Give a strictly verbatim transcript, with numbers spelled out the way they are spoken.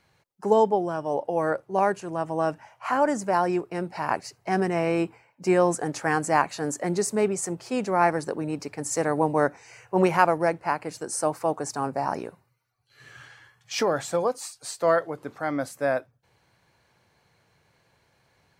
global level or larger level of how does value impact M and A deals and transactions, and just maybe some key drivers that we need to consider when we're when we have a reg package that's so focused on value? Sure. So let's start with the premise that